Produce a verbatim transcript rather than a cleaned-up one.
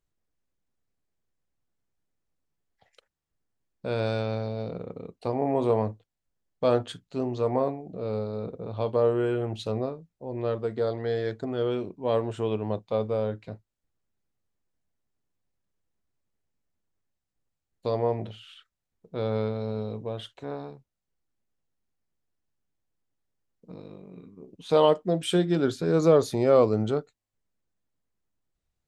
Ee, tamam o zaman. Ben çıktığım zaman e, haber veririm sana. Onlar da gelmeye yakın eve varmış olurum, hatta daha erken. Tamamdır. Ee, başka? Ee, sen aklına bir şey gelirse yazarsın ya alınacak.